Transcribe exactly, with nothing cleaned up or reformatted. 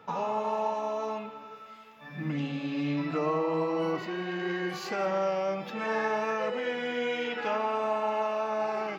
命都是相特别大。